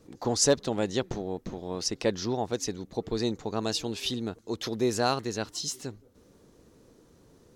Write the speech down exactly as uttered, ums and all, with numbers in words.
concept, on va dire, pour, pour ces quatre jours, en fait, c'est de vous proposer une programmation de films autour des arts, des artistes,